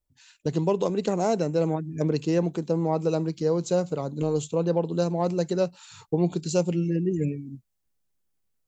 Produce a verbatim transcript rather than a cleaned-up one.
لكن برضو امريكا احنا عادي عندنا معادله امريكيه، ممكن تعمل المعادله الامريكيه وتسافر. عندنا استراليا برضو لها معادله كده وممكن تسافر ليها يعني.